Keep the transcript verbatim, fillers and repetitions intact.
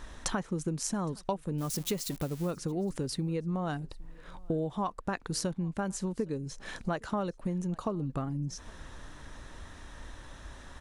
Titles themselves often are suggested by the works of authors whom he admired, or hark back to certain fanciful figures, like harlequins and columbines.